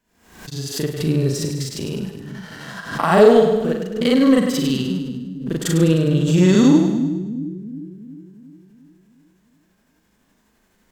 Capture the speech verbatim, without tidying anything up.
fifteen to sixteen. I will put enmity between you